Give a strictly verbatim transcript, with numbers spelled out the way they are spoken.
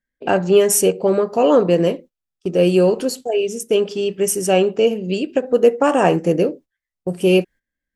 a vir a ser como a Colômbia, né? Que daí outros países têm que precisar intervir para poder parar, entendeu? Porque